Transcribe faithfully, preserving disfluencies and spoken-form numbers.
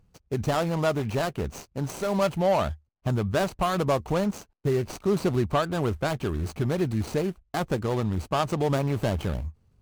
Italian leather jackets, and so much more. And the best part about Quince? They exclusively partner with factories committed to safe, ethical, and responsible manufacturing.